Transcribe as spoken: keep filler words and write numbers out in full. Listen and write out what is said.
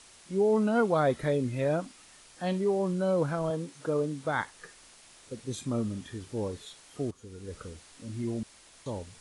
You all know why I came here, and you all know how I'm going back. At this moment his voice faltered a little, and he almost sobbed.